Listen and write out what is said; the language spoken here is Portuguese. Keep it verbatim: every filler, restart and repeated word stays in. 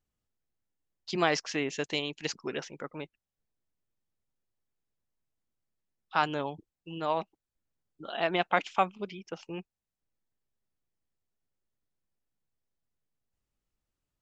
Que mais que você, você tem frescura, assim, pra comer? Ah, não. Não, é a minha parte favorita, assim.